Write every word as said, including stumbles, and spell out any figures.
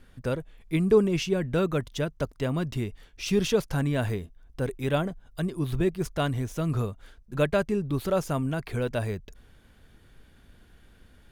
तर इंडोनेशिया ड गटच्या तक्त्यामध्ये शीर्षस्थानी आहे, तर इराण आणि उझबेकिस्तान हे संघ गटातील दुसरा सामना खेळत आहेत.